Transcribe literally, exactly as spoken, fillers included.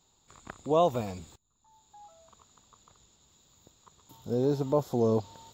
Well then. It is a buffalo.